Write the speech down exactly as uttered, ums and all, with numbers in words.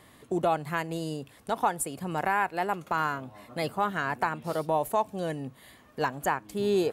อุดรธานีนครศรีธรรมราชและลำปางในข้อหาตามพรบฟอกเงินหลังจากที่